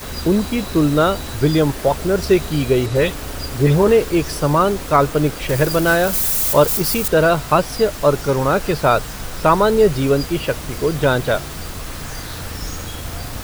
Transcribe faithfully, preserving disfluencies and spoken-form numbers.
उनकी तुलना William Faulkner से की गई है, जिन्होंने एक समान काल्पनिक शहर बनाया और इसी तरह हास्य और करुणा के साथ सामान्य जीवन की शक्ति को जांचा।